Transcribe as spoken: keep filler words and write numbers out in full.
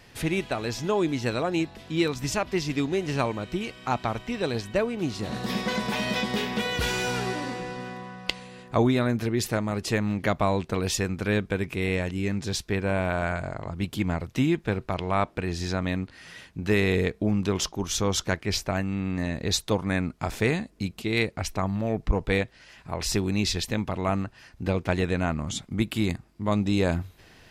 Ferit a les nou i mitja de la nit i els dissabtes i diumenges al matí a partir de les deu i mitja. Avui a l'entrevista marxem cap al telecentre perquè allí ens espera la Vicky Martí per parlar precisament d'un dels cursos que aquest any es tornen a fer i que està molt proper al seu inici. Estem parlant del taller de nanos. Vicky, bon dia.